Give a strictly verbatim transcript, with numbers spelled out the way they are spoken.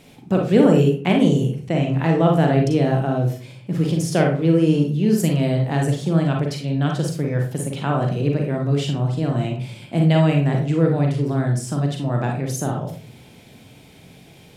but really anything. I love that idea of if we can start really using it as a healing opportunity, not just for your physicality, but your emotional healing, and knowing that you are going to learn so much more about yourself.